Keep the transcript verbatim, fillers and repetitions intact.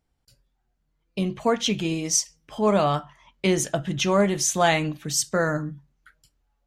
In Portuguese, "porra" is a pejorative slang for sperm.